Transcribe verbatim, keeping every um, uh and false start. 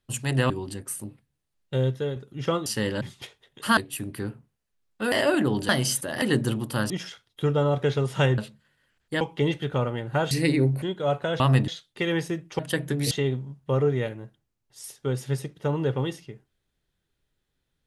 konuşmaya devam olacaksın. Evet, evet. Şu an Şeyler. Ha çünkü. Öyle, öyle olacak. Ha işte öyledir bu tarz üç türden arkadaşa sahip. şeyler. Çok geniş bir kavram yani. Her Yapacak şey yok. çünkü arkadaş Devam ediyor. kelimesi çok Yapacak da bir şey şey varır yani. S- Böyle spesifik bir tanım da yapamayız ki.